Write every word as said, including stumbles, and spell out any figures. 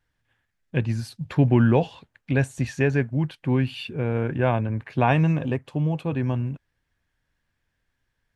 Äh, dieses Turboloch lässt sich sehr, sehr gut durch äh, ja, einen kleinen Elektromotor, den man